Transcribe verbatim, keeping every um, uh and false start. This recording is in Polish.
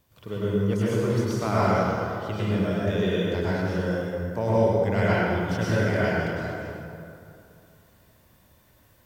który jest wykorzystywany inne metody, także po graniu, przed graniu.